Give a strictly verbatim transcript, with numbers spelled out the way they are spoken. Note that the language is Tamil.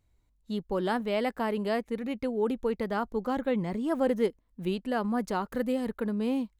இப்போல்லாம் வேலைக்காரிங்க திருடிட்டு ஓடி போய்ட்டதா புகார்கள் நெறைய வருது. வீட்ல அம்மா ஜாக்கிரதையா இருக்கணுமே.